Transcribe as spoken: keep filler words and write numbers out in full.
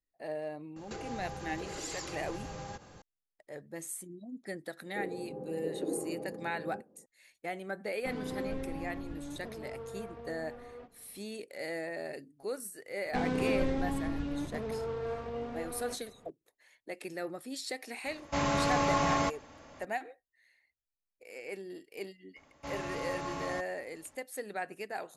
آه، ممكن ما يقنعنيش الشكل قوي. آه، بس ممكن تقنعني بشخصيتك مع الوقت. يعني مبدئيا مش هننكر يعني ان الشكل اكيد آه، في آه، جزء اعجاب مثلا بالشكل ما يوصلش الحب. لكن لو ما فيش شكل حلو مش هبدأ اعجاب. تمام. ال ال ال الستبس اللي بعد كده او